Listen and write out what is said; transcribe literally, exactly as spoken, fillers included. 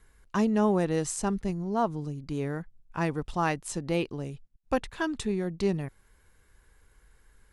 "I know it is something lovely, dear," I replied sedately, "but come to your dinner."